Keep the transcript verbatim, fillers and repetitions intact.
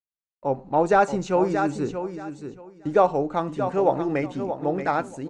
哦，毛家庆邱毅是不是？提告侯康挺科网络媒体蒙打此